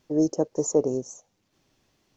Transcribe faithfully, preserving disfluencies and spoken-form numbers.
retook the cities.